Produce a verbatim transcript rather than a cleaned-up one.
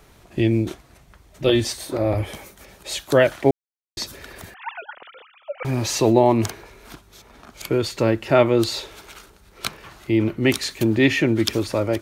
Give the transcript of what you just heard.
in these uh, scrapbook uh, Salon first day covers in mixed condition because they've